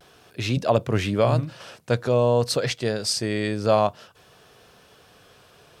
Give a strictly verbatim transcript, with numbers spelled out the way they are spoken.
žít, ale prožívat. Mm. Tak uh, co ještě si za